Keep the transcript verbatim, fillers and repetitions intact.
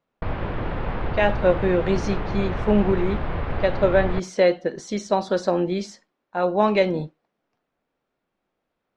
quatre rue Riziki Founguli, quatre-vingt-dix-sept, six cent soixante-dix à Ouangani